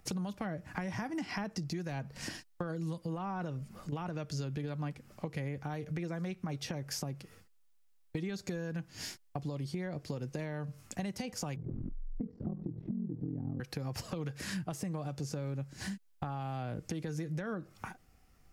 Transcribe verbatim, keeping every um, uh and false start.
for the most part, I haven't had to do that for a lot of a lot of episodes because I'm like, okay, I because I make my checks like video's good, upload it here, upload it there, and it takes like up to two to three hours to upload a single episode uh, because there are